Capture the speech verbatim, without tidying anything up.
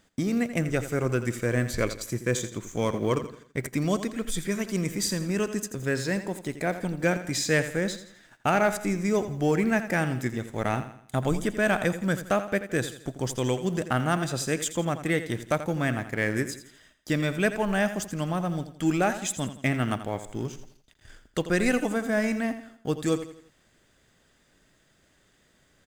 Είναι ενδιαφέροντα differentials στη θέση του forward. Εκτιμώ ότι η πλειοψηφία θα κινηθεί σε Mirotic, Vezenkov και κάποιον guard της Έφες. Άρα αυτοί οι δύο μπορεί να κάνουν τη διαφορά. Από εκεί και πέρα έχουμε επτά παίκτες που κοστολογούνται ανάμεσα σε έξι κόμμα τρία και επτά κόμμα ένα credits και με βλέπω να έχω στην ομάδα μου τουλάχιστον έναν από αυτούς. Το περίεργο βέβαια είναι ότι ο